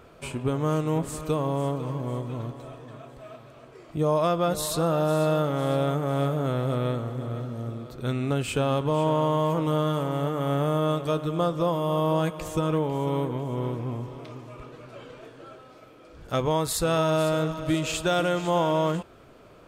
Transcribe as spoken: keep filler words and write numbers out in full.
چی به من افتاد یا ابسنت ان شعبان قد مضى اکثر ابا سنت بیشتر ما